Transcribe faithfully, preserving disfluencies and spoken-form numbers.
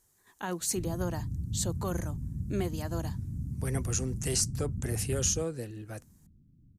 auxiliadora, socorro, mediadora. Bueno, pues un texto precioso del Vaticano.